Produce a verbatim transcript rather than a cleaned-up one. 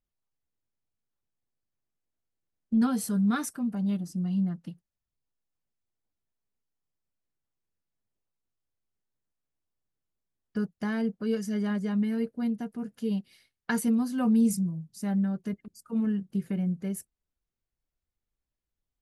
No, son más compañeros, imagínate. Total, pues, o sea, ya, ya me doy cuenta porque hacemos lo mismo, o sea, no tenemos como diferentes.